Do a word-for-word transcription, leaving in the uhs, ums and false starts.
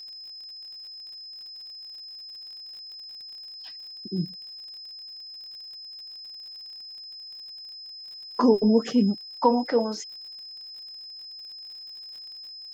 ¿Cómo que no? ¿Cómo que un